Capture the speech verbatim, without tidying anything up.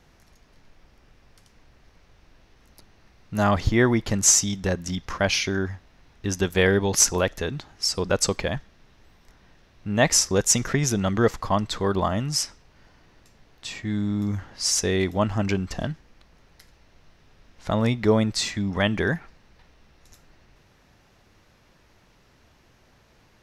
Now here we can see that the pressure is the variable selected, so that's okay. Next, let's increase the number of contour lines to say one hundred ten. Finally, go into render.